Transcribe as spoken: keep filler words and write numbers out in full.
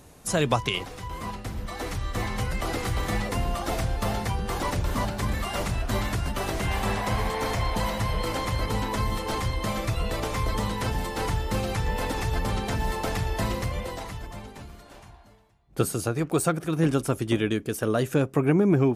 सारी बातें। दोस्तों साथियों, आपको स्वागत करते हैं जलसा फीजी रेडियो के लाइव प्रोग्राम में। मैं हूँ